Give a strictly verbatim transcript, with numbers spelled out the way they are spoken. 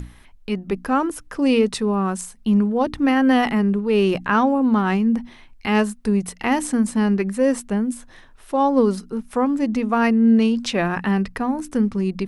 it becomes clear to us in what manner and way our mind, as to its essence and existence, follows from the divine nature and constantly